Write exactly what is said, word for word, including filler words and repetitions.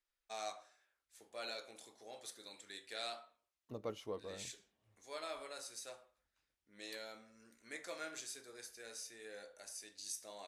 Ah, faut pas aller à contre-courant parce que dans tous les cas, On n'a pas le choix, quoi. les Ouais. ch- voilà, voilà, c'est ça. Mais, euh, mais quand même, j'essaie de rester assez, euh, assez distant